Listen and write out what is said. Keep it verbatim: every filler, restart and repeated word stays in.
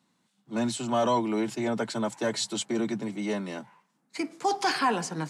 Λένε στους Μαρόγλου ήρθε για να τα ξαναφτιάξει το Σπύρο και την Ιφηγένεια. Και πότε τα χάλασαν αυτά.